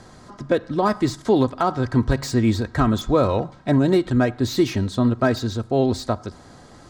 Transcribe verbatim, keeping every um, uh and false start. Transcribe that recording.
But life is full of other complexities that come as well, and we need to make decisions on the basis of all the stuff that